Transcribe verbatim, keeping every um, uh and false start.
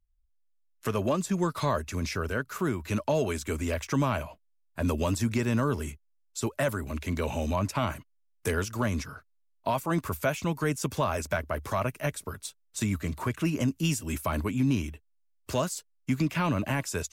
For the ones who work hard to ensure their crew can always go the extra mile, and the ones who get in early so everyone can go home on time, there's Grainger, offering professional-grade supplies backed by product experts so you can quickly and easily find what you need. Plus, you can count on access